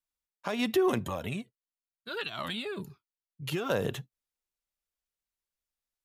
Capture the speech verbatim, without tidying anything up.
How you doing, buddy? Good, how are you? Good.